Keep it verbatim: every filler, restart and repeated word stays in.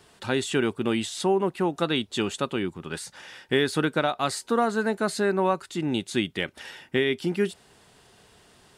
対処力の一層の強化で一致をしたということです。えー、それからアストラゼネカ製のワクチンについて、えー、緊急